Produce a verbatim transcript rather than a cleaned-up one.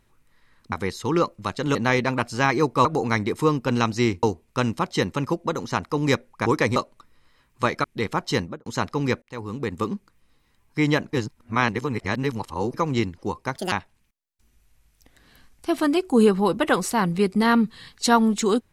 Cả về số lượng và chất lượng hiện nay đang đặt ra yêu cầu các bộ ngành địa phương cần làm gì, cần phát triển phân khúc bất động sản công nghiệp cả bối cảnh hiện. Vậy các để phát triển bất động sản công nghiệp theo hướng bền vững, ghi nhận mà để vâng nghịch nên một phấu góc nhìn của các chuyên gia. Theo phân tích của Hiệp hội Bất động sản Việt Nam, trong chuỗi